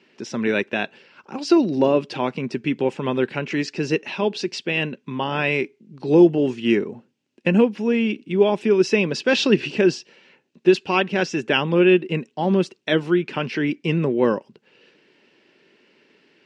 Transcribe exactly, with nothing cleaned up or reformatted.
to somebody like that. I also love talking to people from other countries because it helps expand my global view. And hopefully you all feel the same, especially because this podcast is downloaded in almost every country in the world.